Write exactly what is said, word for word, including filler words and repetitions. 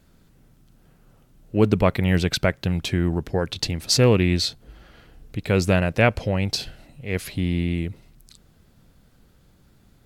would the Buccaneers expect him to report to team facilities? Because then at that point, if he